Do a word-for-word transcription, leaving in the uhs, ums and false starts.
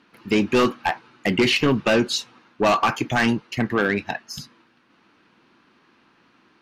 They built additional boats while occupying temporary huts.